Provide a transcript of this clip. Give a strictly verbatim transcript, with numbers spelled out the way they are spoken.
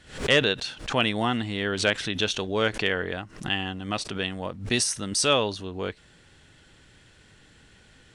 Edit twenty-one here is actually just a work area, and it must have been what B I S themselves were working